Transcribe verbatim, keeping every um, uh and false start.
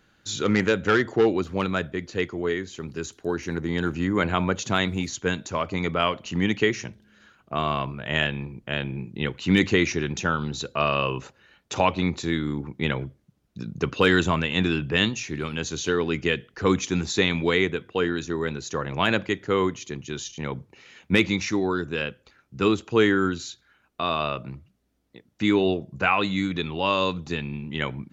I mean, that very quote was one of my big takeaways from this portion of the interview, and how much time he spent talking about communication, um, and and you know, communication in terms of talking to, you know, the players on the end of the bench who don't necessarily get coached in the same way that players who are in the starting lineup get coached, and just, you know, making sure that those players um, feel valued and loved, and, you know,